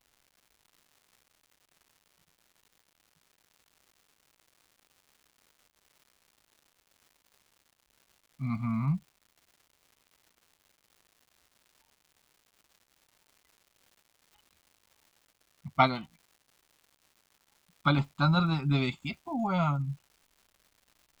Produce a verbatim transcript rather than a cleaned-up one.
Ujú. Para, para el estándar de, de vejez, pues, weón.